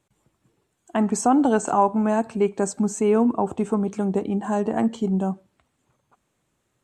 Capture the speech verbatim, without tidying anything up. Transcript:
Ein besonderes Augenmerk legt das Museum auf die Vermittlung der Inhalte an Kinder.